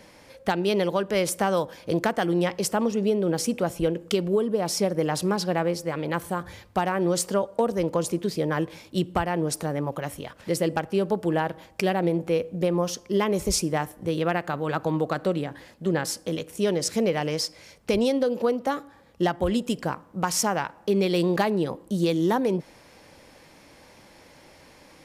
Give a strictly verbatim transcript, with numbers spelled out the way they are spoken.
También el golpe de Estado en Cataluña, estamos viviendo una situación que vuelve a ser de las más graves de amenaza para nuestro orden constitucional y para nuestra democracia. Desde el Partido Popular claramente vemos la necesidad de llevar a cabo la convocatoria de unas elecciones generales teniendo en cuenta la política basada en el engaño y en la mentira